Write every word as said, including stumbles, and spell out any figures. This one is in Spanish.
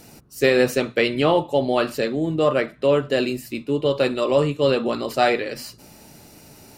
Se desempeñó como el segundo rector del Instituto Tecnológico de Buenos Aires.